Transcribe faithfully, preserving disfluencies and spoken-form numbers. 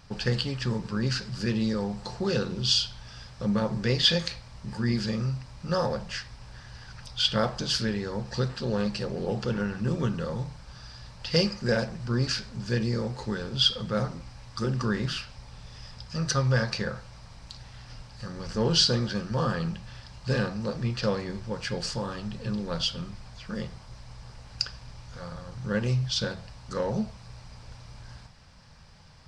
We'll take you to a brief video quiz about basic grieving knowledge. Stop this video, click the link, it will open in a new window. Take that brief video quiz about good grief and come back here. And with those things in mind, then let me tell you what you'll find in lesson three. Uh, ready, set, go.